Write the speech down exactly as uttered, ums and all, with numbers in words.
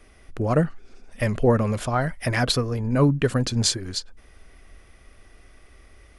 water and pour it on the fire, and absolutely no difference ensues.